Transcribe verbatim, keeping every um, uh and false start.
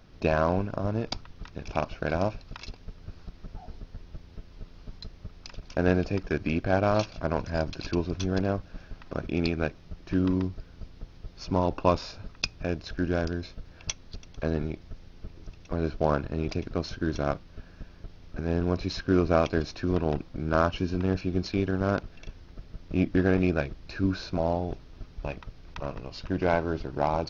down on it, it pops right off. And then to take the D-pad off, I don't have the tools with me right now, but you need like two small plus head screwdrivers, and then you, or there's one, and you take those screws out. And then once you screw those out, there's two little notches in there, if you can see it or not. You, you're going to need like two small, like, I don't know, screwdrivers or rods